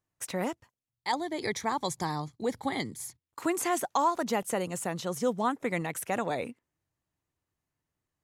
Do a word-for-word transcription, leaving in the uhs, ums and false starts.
Trip? Elevate your travel style with Quince. Quince has all the jet-setting essentials you'll want for your next getaway,